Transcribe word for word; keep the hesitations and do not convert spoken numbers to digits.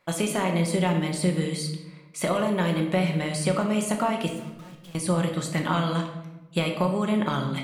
Sisäinen sydämen syvyys, se olennainen pehmeys, joka meissä kaikissa suoritusten alla, jäi kovuuden alle.